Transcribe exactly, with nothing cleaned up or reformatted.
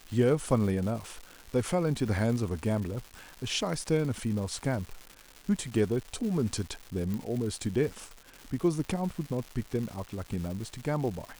Here, funnily enough, they fell into the hands of a gambler, a shyster and a female scamp, who together tormented them almost to death, because the Count would not pick them out lucky numbers to gamble by.